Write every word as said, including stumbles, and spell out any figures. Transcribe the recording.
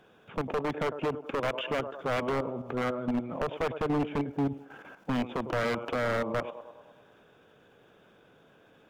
vom Publica Club beratschlagt gerade, ob wir einen Ausweichtermin finden. Und sobald äh, was